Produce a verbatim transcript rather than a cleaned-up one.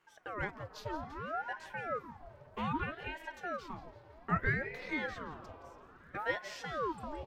Surrender children the truth. All our institutions are uncasualties. Eventually,